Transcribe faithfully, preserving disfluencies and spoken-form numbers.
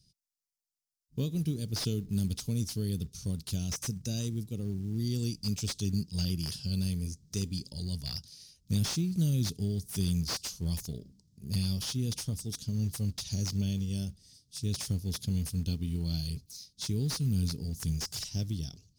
Welcome to episode number twenty-three of the podcast. Today we've got a really interesting lady. Her name is Debbie Oliver. Now she knows all things truffle. Now she has truffles coming from Tasmania. She has truffles coming from W A. She also knows all things caviar.